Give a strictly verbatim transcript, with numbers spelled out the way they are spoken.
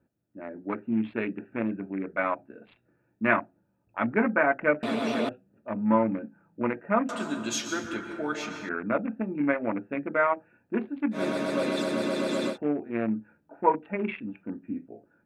Now, what can you say definitively about this? Now, I'm going to back up for just a moment. When it comes to the descriptive portion here, another thing you may want to think about, this is a good place to pull in quotations from people.